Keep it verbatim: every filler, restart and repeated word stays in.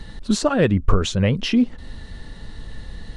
Society person, ain't she?